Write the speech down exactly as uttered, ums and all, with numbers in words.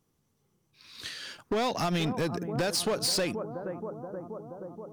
Well, I mean, well, I mean that's what Satan...